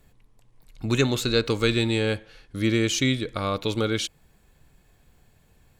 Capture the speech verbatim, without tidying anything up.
bude musieť aj to vedenie vyriešiť a to sme riešili